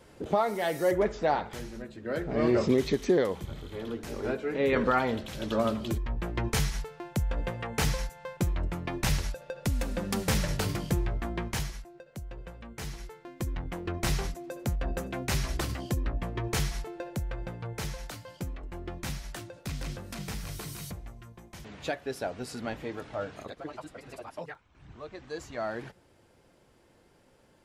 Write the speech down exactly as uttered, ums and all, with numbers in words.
The Pong Guy, Greg Wittstock. Nice to meet you, Greg. Welcome. Nice to meet you too. Hey, I'm Brian. I'm Brian. Check this out. This is my favorite part. Look at this yard.